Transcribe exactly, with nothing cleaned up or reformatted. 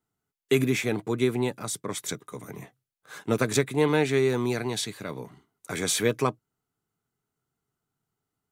I když jen podivně a zprostředkovaně. No tak řekněme, že je mírně sichravo a že světla